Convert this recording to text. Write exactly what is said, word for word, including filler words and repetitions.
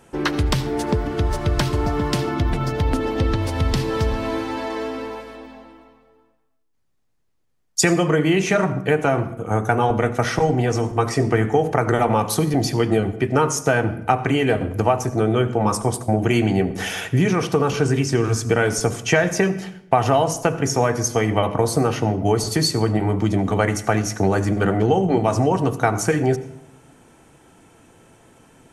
Всем добрый вечер. Это канал Breakfast Show. Меня зовут Максим Поляков. Программа «Обсудим». Сегодня пятнадцатое апреля, двадцать ноль ноль по московскому времени. Вижу, что наши зрители уже собираются в чате. Пожалуйста, присылайте свои вопросы нашему гостю. Сегодня мы будем говорить с политиком Владимиром Миловым. И, возможно, в конце несколько